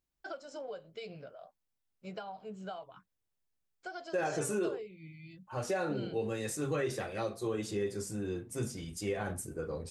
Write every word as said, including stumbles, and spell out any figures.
这个就是稳定的了，你懂你知道吧？这个就对啊，可是是相对于好像我嗯们也是会想要做一些就是自己接案子的东